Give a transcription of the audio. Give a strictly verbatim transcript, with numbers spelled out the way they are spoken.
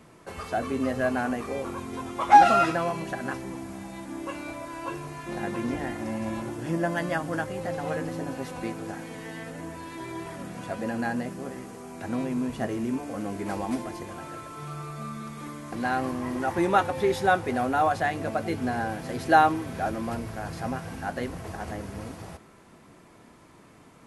Sabi niya sa nanay ko, ano bang ginawa mo sa anak mo? Sabi niya, eh, ngayon lang nga niya ako nakita, nawala na siya ng respeto sa akin. Sabi ng nanay ko, eh, tanongin mo yung sarili mo kung anong ginawa mo pa sila nagagawa. Nang ako yumakap sa Islam, pinaunawa sa aking kapatid na sa Islam, gaano man kasama, tatay mo, tatay mo.